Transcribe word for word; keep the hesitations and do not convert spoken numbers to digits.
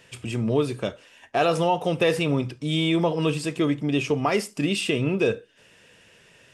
tipo de música, elas não acontecem muito. E uma notícia que eu vi que me deixou mais triste ainda